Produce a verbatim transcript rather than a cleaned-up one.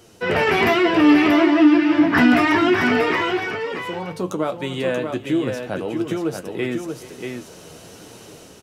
So I want to talk about the uh, the dualist pedal. The dualist is is